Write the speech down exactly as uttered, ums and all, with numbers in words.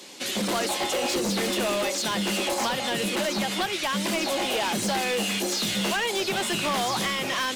Close attention to ensure H night might have noticed a lot of, lot of young people here. So why don't you give us a call and um,